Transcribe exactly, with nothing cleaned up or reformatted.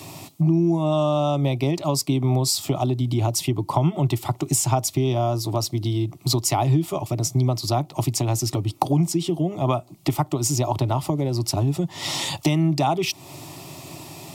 nur mehr Geld ausgeben muss für alle, die die Hartz vier bekommen. Und de facto ist Hartz vier ja sowas wie die Sozialhilfe, auch wenn das niemand so sagt. Offiziell heißt es, glaube ich, Grundsicherung, aber de facto ist es ja auch der Nachfolger der Sozialhilfe. Denn dadurch